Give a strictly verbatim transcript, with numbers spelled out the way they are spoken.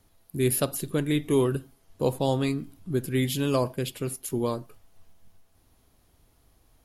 They subsequently toured, performing with regional orchestras throughout.